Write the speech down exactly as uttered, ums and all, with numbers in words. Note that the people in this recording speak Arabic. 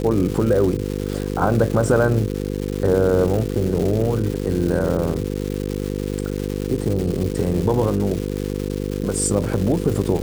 فل فل قوي. عندك مثلا آه ممكن نقول ال ايه تاني ايه تاني بابا غنوج، بس ما بحبوش في الفطار،